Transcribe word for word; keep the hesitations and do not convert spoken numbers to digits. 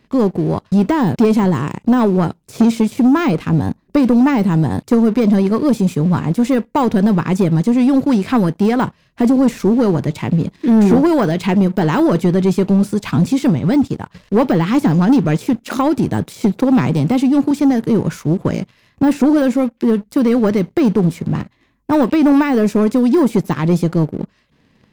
个股一旦跌下来，那我其实去卖他们，被动卖他们，就会变成一个恶性循环，就是抱团的瓦解嘛。就是用户一看我跌了，他就会赎回我的产品，嗯、赎回我的产品。本来我觉得这些公司长期是没问题的，我本来还想往里边去抄底的，去多买一点，但是用户现在给我赎回，那赎回的时候就得我得被动去卖，那我被动卖的时候就又去砸这些个股。